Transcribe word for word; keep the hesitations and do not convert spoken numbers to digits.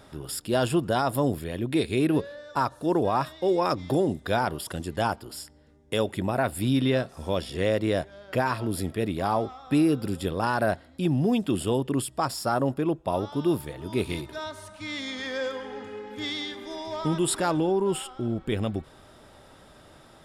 dos que ajudavam o velho guerreiro a coroar ou a gongar os candidatos. Elque Maravilha, Rogéria, Carlos Imperial, Pedro de Lara e muitos outros passaram pelo palco do velho guerreiro. Um dos calouros, o pernambucano